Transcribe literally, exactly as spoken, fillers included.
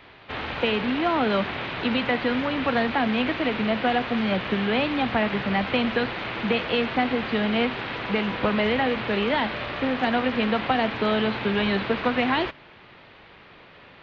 periodo. Invitación muy importante también que se le tiene a toda la comunidad tulueña para que estén atentos de estas sesiones del, por medio de la virtualidad que se están ofreciendo para todos los tulueños. Pues concejal.